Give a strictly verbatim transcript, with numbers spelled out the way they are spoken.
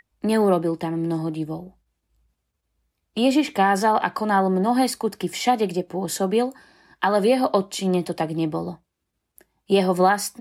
Neurobil tam mnoho divov. Ježiš kázal a konal mnohé skutky všade, kde pôsobil, ale v jeho odčine to tak nebolo. Jeho vlast